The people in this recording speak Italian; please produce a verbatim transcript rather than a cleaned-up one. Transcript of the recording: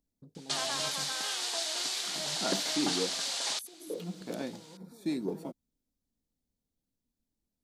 Ah, figo. Ok, figo. fa-